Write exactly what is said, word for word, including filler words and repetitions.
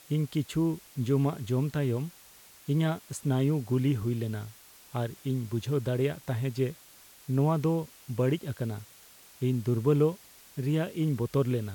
ᱤᱧ ᱠᱤᱪᱷᱩ ᱡᱚᱢᱟᱜ ᱡᱚᱢ ᱛᱟᱭᱚᱢ ᱤᱧᱟᱹᱜ ᱥᱱᱟᱭᱩ ᱜᱩᱞᱤ ᱦᱩᱭ ᱞᱮᱱᱟ ᱟᱨ ᱤᱧ ᱵᱩᱡᱷᱟᱹᱣ ᱫᱟᱲᱮᱭᱟᱜ ᱛᱟᱦᱮᱸ ᱡᱮ ᱱᱚᱶᱟ ᱫᱚ ᱵᱟᱹᱲᱤᱡ ᱟᱠᱟᱱᱟ ᱾ ᱤᱧ ᱫᱩᱨᱵᱚᱞᱚᱜ ᱨᱮᱭᱟᱜ ᱤᱧ ᱵᱚᱛᱚᱨ ᱞᱮᱱᱟ ᱾